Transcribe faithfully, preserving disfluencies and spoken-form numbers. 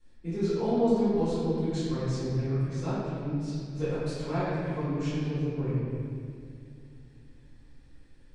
It is almost impossible to express in their exact terms the abstract evolution of the brain.